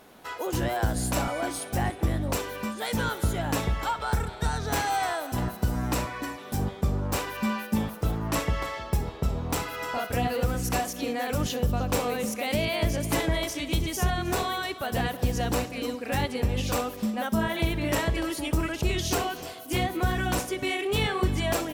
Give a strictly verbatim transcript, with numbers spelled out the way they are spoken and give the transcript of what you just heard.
Уже осталось пять минут, займемся абордажем. По правилам сказки нарушив покой, скорее за сценой следите со мной. Подарки забыты, украден мешок, напали пираты, усни, курочки, шок. Дед Мороз теперь не удел,